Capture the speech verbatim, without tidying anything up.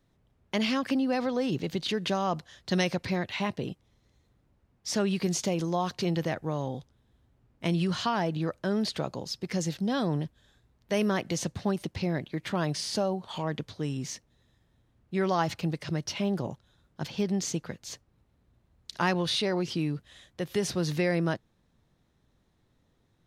And how can you ever leave if it's your job to make a parent happy? So you can stay locked into that role, and you hide your own struggles because if known, they might disappoint the parent you're trying so hard to please. Your life can become a tangle of hidden secrets. I will share with you that this was very much